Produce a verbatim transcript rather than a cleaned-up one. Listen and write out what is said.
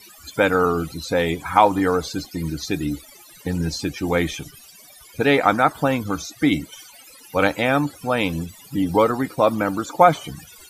it's better to say how they are assisting the city in this situation. Today, I'm not playing her speech, but I am playing the Rotary Club members' questions.